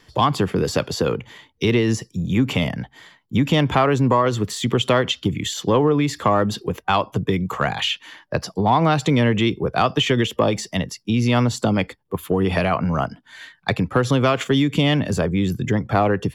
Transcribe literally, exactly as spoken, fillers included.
sponsor for this episode. It is UCAN. UCAN powders and bars with super starch give you slow-release carbs without the big crash. That's long-lasting energy without the sugar spikes, and it's easy on the stomach before you head out and run. I can personally vouch for UCAN as I've used the drink powder to